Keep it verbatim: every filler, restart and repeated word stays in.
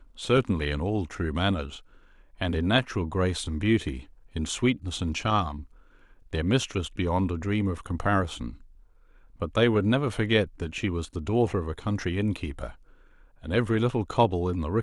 certainly in all true manners, and in natural grace and beauty, in sweetness and charm, their mistress beyond a dream of comparison. But they would never forget that she was the daughter of a country innkeeper, and every little cobble in the